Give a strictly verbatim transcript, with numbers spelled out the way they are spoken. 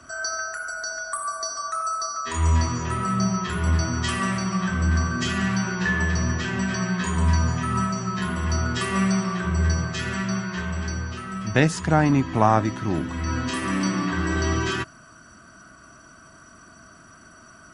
Beskrajni plavi krug.